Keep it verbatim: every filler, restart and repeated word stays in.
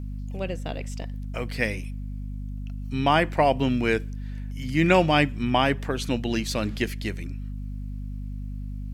What is that extent? Okay. My problem with, you know, my, my personal beliefs on gift giving.